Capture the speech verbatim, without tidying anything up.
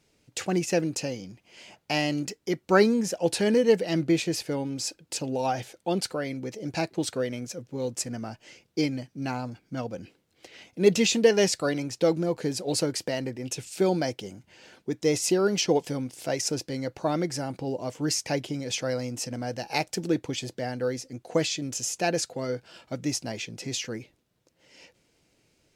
twenty seventeen, and it brings alternative, ambitious films to life on screen with impactful screenings of world cinema in Naarm, Melbourne. In addition to their screenings, Dog Milk has also expanded into filmmaking, with their searing short film Faceless being a prime example of risk-taking Australian cinema that actively pushes boundaries and questions the status quo of this nation's history.